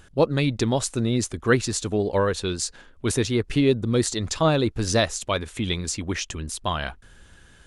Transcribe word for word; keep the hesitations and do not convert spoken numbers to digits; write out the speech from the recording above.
What made Demosthenes the greatest of all orators was that he appeared the most entirely possessed by the feelings he wished to inspire.